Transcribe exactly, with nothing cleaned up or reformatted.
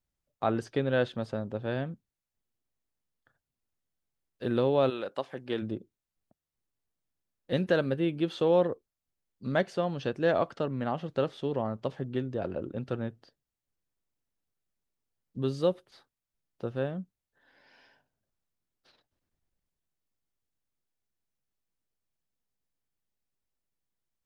على السكين راش مثلا، انت فاهم؟ اللي هو الطفح الجلدي. انت لما تيجي تجيب صور ماكسيموم مش هتلاقي اكتر من عشرة آلاف صورة عن الطفح الجلدي على الانترنت. بالظبط. انت فاهم؟